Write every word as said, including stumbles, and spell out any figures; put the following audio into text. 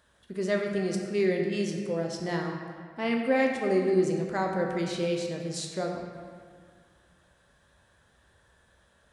Because everything is clear and easy for us now, I am gradually losing a proper appreciation of his struggle.